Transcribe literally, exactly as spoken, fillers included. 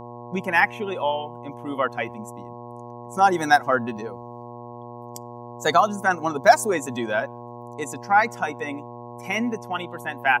we can actually all improve our typing speed. It's not even that hard to do. Psychologists found one of the best ways to do that is to try typing ten to twenty percent faster